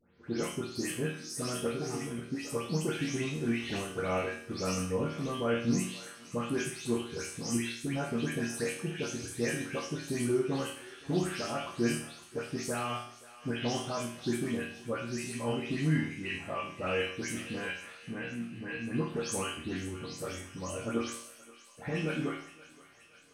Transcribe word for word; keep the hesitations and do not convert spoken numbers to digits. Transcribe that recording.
gelockt ist, sondern dass es eben wirklich aus unterschiedlichen Richtungen gerade zusammenläuft und man weiß nicht, was wird sich durchsetzen. Und ich bin halt so ein bisschen skeptisch, dass die bisherigen Shop-System-Lösungen so stark sind, dass sie da eine Chance haben zu gewinnen, weil sie sich eben auch nicht die Mühe gegeben haben, da jetzt wirklich eine, eine, eine, eine nutzerfreundliche Lösung, sage ich mal. Also Händler über